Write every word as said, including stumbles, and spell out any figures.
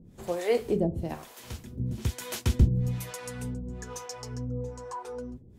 Projet et d'affaires.